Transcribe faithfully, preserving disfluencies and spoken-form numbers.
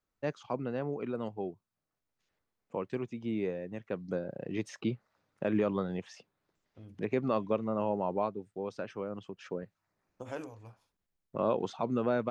هناك صحابنا ناموا الا انا وهو. فقلت له تيجي نركب جيت سكي. قال لي يلا انا نفسي. مم. ركبنا اجرنا انا وهو مع بعض، وهو ساق شويه وانا صوت شويه. طب حلو والله. اه واصحابنا بقى